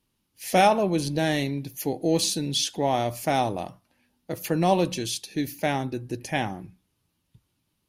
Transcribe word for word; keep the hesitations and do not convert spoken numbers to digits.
Fowler was named for Orson Squire Fowler, a phrenologist who founded the town.